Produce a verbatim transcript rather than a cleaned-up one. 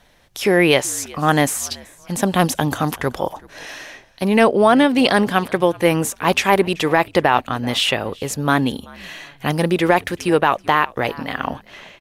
curious, honest, and sometimes uncomfortable. And you know, one of the uncomfortable things I try to be direct about on this show is money. And I'm going to be direct with you about that right now.